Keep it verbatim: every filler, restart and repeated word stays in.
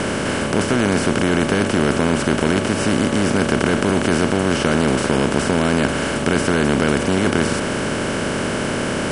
Postavljene su prioriteti u ekonomskoj politici i iznete preporuke za poboljšanje uslova poslovanja. Predstavljanju Bele knjige